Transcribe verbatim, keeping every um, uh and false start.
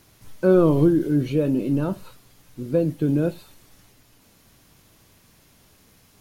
un rue Eugène Hénaff, vingt-neuf,